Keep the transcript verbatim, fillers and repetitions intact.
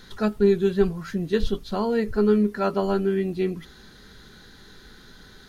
Скатнӑ ютусем хушшинче социаллӑ экономика аталанӑвӗнчен